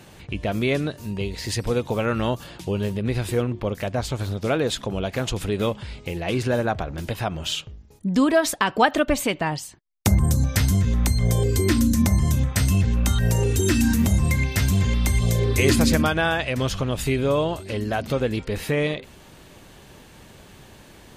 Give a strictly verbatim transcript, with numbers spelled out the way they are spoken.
y también de si se puede cobrar o no una indemnización por catástrofes naturales como la que han sufrido en la isla de La Palma. Empezamos. Duros a cuatro pesetas. Esta semana hemos conocido el dato del I P C